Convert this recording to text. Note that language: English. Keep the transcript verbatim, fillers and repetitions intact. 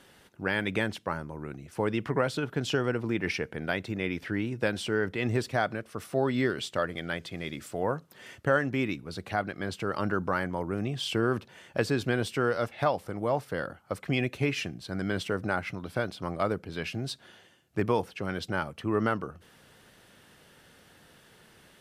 ran against Brian Mulroney for the Progressive Conservative leadership in nineteen eighty-three, then served in his cabinet for four years starting in nineteen eighty-four. Perrin Beatty was a cabinet minister under Brian Mulroney, served as his Minister of Health and Welfare, of Communications, and the Minister of National Defence, among other positions. They both join us now to remember.